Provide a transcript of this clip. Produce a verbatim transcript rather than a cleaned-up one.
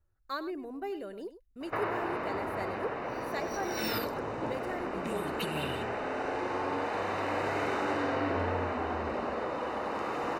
ఆమె ముంబైలోని మిథిబాయి కళాశాలలో సైకాలజీలో మెజారిటీ తీసుకున్నారు.